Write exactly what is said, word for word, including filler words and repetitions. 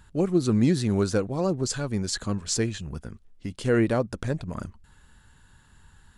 What was amusing was that while I was having this conversation with him, he carried out the pantomime.